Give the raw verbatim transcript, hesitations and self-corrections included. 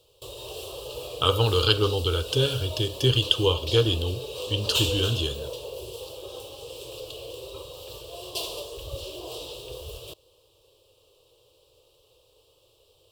Avant le règlement de la terre était Territoire Galéno, une tribu indienne.